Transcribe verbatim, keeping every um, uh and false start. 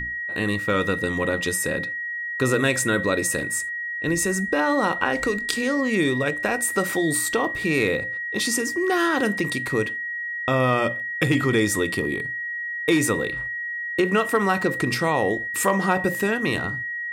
any further than what I've just said, because it makes no bloody sense. And he says, Bella, I could kill you. Like, that's the full stop here. And she says, nah, I don't think you could. Uh, he could easily kill you. Easily. If not from lack of control, from hypothermia.